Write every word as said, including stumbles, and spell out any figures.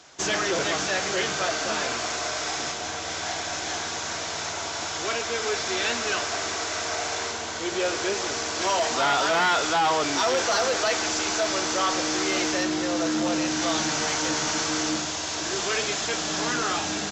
forty-six seconds by side. What if it was the end mill? We'd be out of business. No, that, I, that, that one. I would, I would like to see someone drop a three eighths end mill that's one inch long and break it. What if you chip the corner off?